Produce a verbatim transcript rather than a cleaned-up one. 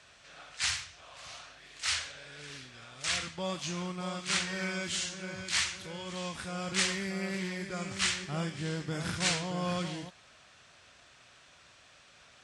با جونمش تو رو خریدم اگه بخوای